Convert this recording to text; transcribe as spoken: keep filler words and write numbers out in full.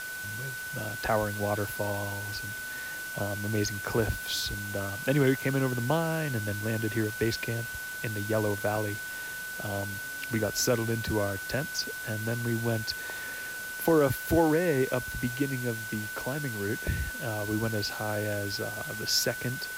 with uh, towering waterfalls and um, amazing cliffs. And uh, anyway, we came in over the mine and then landed here at base camp in the Yellow Valley. Um, we got settled into our tents, and then we went for a foray up the beginning of the climbing route. Uh, we went as high as uh, the second